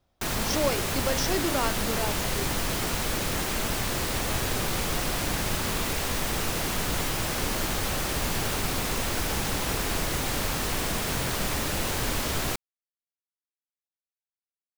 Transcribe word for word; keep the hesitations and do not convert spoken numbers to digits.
Джой, ты большой дурак дурацкий.